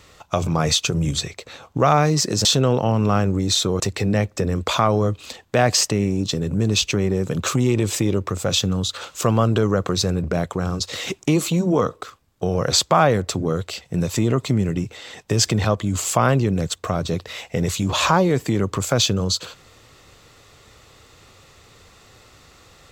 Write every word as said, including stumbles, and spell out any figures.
of Maestro Music. Rise is a national online resource to connect and empower backstage and administrative and creative theater professionals from underrepresented backgrounds. If you work or aspire to work in the theater community, this can help you find your next project. And if you hire theater professionals